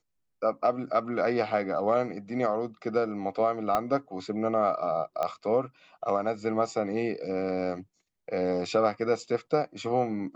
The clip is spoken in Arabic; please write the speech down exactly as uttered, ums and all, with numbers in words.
طب قبل قبل اي حاجه، اولا اديني عروض كده المطاعم اللي عندك وسيبني انا أ- اختار، او انزل مثلا ايه آه، آه، شبه كده استفتاء يشوفهم